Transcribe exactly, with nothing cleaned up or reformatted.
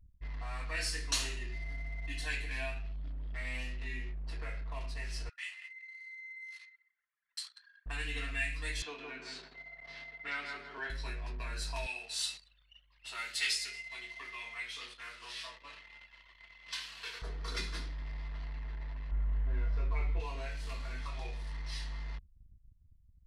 Uh, basically, you, you take it out and you tip out the contents of the bin, and then you're going to make, make sure that it's mounted correctly on those holes. So test it when you put it on, make sure it's mounted on properly. Yeah, so if I pull on that, it's not going to come off.